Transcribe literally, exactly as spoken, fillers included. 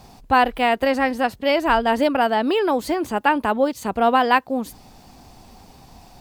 perquè tres anys després, al desembre de mil nou-cents setanta-vuit, s'aprova la Constitució.